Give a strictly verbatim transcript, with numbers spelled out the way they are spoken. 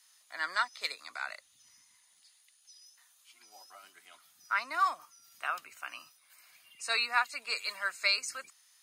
And I'm not kidding about it. She can walk right under him. I know. That would be funny. So you have to get in her face with